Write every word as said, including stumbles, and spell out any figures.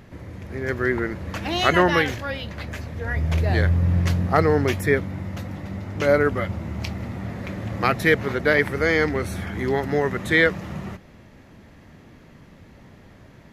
He never even. And I normally. I got a free drink to go. Yeah, I normally tip better, but my tip of the day for them was, you want more of a tip?